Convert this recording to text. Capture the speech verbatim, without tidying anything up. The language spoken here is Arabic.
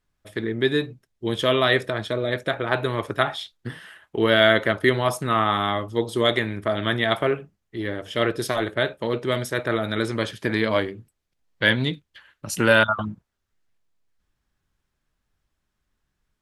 في الامبيدد، وان شاء الله هيفتح، ان شاء الله هيفتح لحد ما فتحش. وكان في مصنع فولكس واجن في المانيا قفل في شهر تسعة اللي فات، فقلت بقى من ساعتها لا انا لازم بقى شفت الاي اي. فاهمني؟ اصل